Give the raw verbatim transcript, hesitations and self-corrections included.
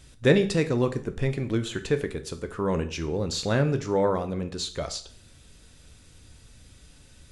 Then he'd take a look at the pink and blue certificates of the Corona Jewel and slam the drawer on them in disgust.